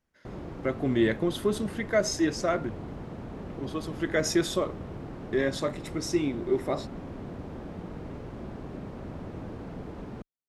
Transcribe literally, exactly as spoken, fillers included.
Pra comer. É como se fosse um fricassê, sabe? Como se fosse um fricassê só. É, só que, tipo assim, eu faço